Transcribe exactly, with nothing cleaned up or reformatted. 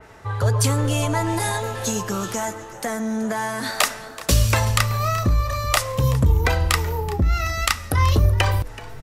꽃향기만 남기고 갔단다.